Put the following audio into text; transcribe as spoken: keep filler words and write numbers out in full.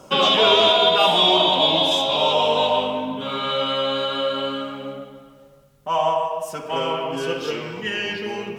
A să plâng, să plâng,